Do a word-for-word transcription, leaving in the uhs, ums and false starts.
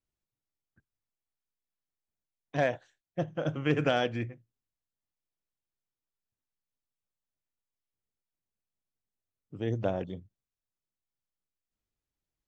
É, verdade. Verdade.